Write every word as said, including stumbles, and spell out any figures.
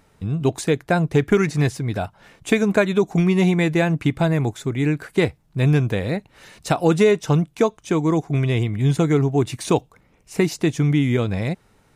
녹색당 대표를 지냈습니다. 최근까지도 국민의힘에 대한 비판의 목소리를 크게 냈는데, 자, 어제 전격적으로 국민의힘 윤석열 후보 직속 새시대 준비위원회